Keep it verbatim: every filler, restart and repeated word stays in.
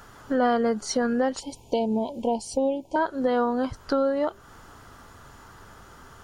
La elección del sistema resulta de un estudio